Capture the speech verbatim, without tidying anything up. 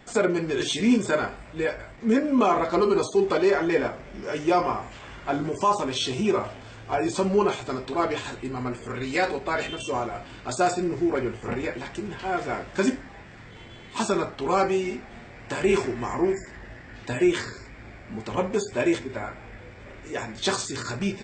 أكثر من عشرين سنة مما ركلوا من السلطة الليلة أيام المفاصلة الشهيرة يسمونه حسن الترابي إمام الحريات وطارح نفسه على أساس أنه هو رجل حريات، لكن هذا كذب. حسن الترابي تاريخه معروف، تاريخ متربص، تاريخ بتاع يعني شخصي خبيث.